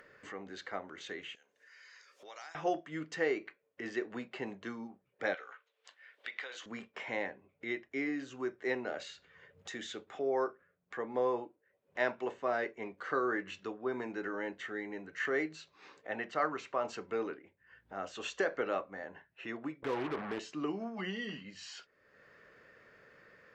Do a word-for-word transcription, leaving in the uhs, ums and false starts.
from this conversation. What I hope you take is that we can do better, because we can. It is within us to support, promote, amplify, encourage the women that are entering in the trades, and it's our responsibility. Uh, so step it up, man. Here we go to Miss Louise.